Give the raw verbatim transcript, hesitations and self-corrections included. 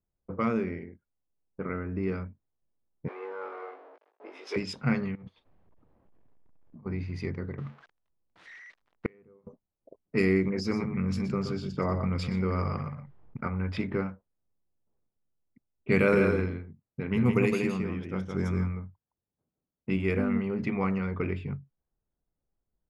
Etapa de, de rebeldía. Tenía dieciséis años, o diecisiete creo. Pero eh, en ese, en ese entonces estaba conociendo a, a una chica que era del, del mismo colegio donde yo estaba estudiando y que era mi último año de colegio.